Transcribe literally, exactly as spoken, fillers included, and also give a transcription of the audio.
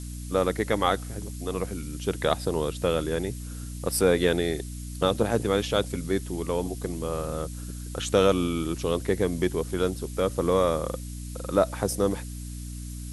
لا لا، كيكه معاك في حته ان انا اروح الشركه احسن واشتغل يعني. اصل يعني انا طول حياتي معلش قاعد في البيت، واللي هو ممكن ما اشتغل شغلانه كيكه من البيت وفريلانس وبتاع، فاللي هو لا، حاسس ان انا